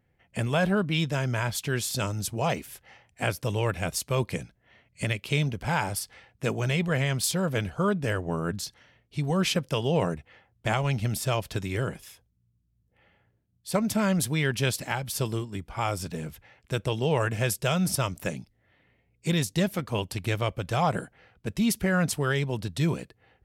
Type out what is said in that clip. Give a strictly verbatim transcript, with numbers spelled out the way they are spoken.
And let her be thy master's son's wife, as the Lord hath spoken. And it came to pass that when Abraham's servant heard their words, he worshipped the Lord, bowing himself to the earth. Sometimes we are just absolutely positive that the Lord has done something. It is difficult to give up a daughter, but these parents were able to do it